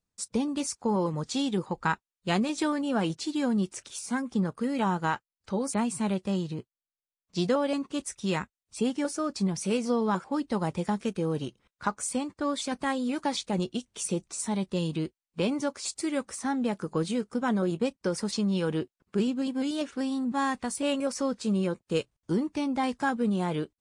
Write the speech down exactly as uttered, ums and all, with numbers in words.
ステンレス鋼を用いるほか、屋根上にはいち両につきさん機のクーラーが搭載されている。自動連結機や制御装置の製造はフォイトが手掛けており、各先頭車体床下にいっ機設置されている連続出力さんびゃくごじゅうキューバのイベット素子による ブイブイブイエフ インバータ制御装置によって運転台下部にある